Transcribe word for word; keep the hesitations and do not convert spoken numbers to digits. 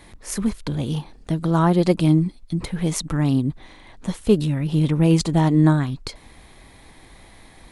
Swiftly there glided again into his brain the figure he had raised that night.